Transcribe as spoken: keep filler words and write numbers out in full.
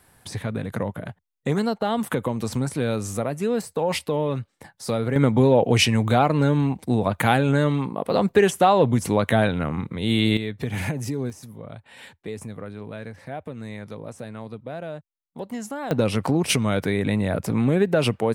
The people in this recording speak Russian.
психоделик рока. Именно там, в каком-то смысле, зародилось то, что в свое время было очень угарным, локальным, а потом перестало быть локальным и переродилось в песни вроде Let It Happen и The Less I Know The Better. Вот не знаю даже, к лучшему это или нет. Мы ведь даже по